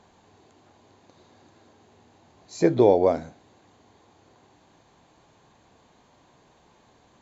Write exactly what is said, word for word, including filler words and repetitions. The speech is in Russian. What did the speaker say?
седова